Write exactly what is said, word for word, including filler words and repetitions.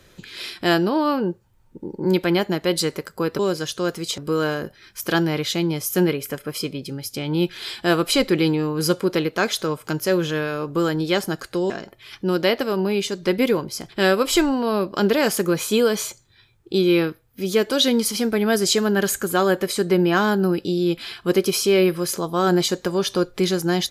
Но непонятно, опять же, это какое-то, за что отвечать. Было странное решение сценаристов, по всей видимости. Они вообще эту линию запутали так, что в конце уже было неясно, кто. Но до этого мы еще доберемся. В общем, Андреа согласилась, и я тоже не совсем понимаю, зачем она рассказала это все Дамиану, и вот эти все его слова насчет того, что ты же знаешь,